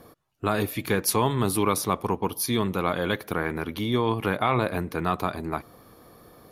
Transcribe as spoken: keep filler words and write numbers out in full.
La efikeco mezuras la proporcion de la elektra energio reale entenata en la